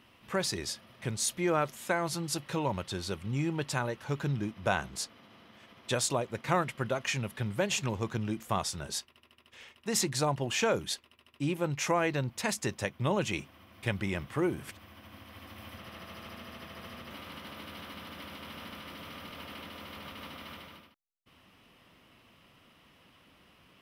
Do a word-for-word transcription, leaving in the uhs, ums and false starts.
Presses can spew out thousands of kilometers of new metallic hook and loop bands, just like the current production of conventional hook and loop fasteners. This example shows even tried and tested technology can be improved.